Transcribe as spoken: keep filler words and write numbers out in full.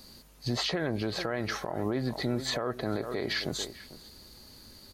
These challenges range from visiting certain locations